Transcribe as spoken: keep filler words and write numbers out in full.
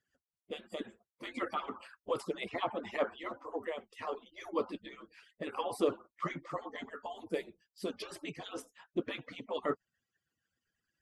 and, and figure out what's going to happen, have your program tell you what to do, and also pre-program your own thing. So just because the big people are